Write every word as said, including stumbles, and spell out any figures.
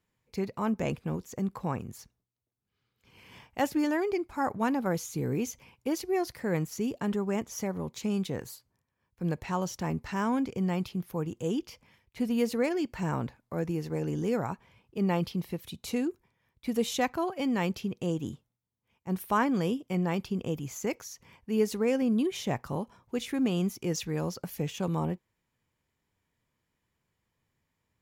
on banknotes and coins. As we learned in part one of our series, Israel's currency underwent several changes, from the Palestine pound in nineteen forty-eight to the Israeli pound, or the Israeli lira, in nineteen fifty-two, to the shekel in nineteen eighty, and finally, in nineteen eighty-six, the Israeli new shekel, which remains Israel's official monetary.